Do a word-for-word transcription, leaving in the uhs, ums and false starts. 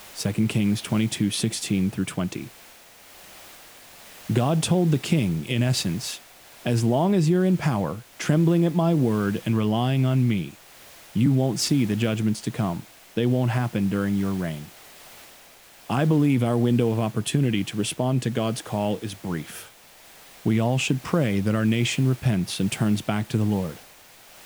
Second Kings twenty-two, sixteen through twenty. God told the king, in essence, as long as you're in power, trembling at my word and relying on me, you won't see the judgments to come. They won't happen during your reign. I believe our window of opportunity to respond to God's call is brief. We all should pray that our nation repents and turns back to the Lord.